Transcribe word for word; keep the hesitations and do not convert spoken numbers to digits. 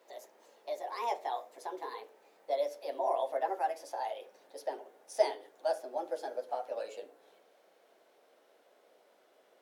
this is that I have felt for some time that it's immoral for a democratic society to spend, send less than one percent of its population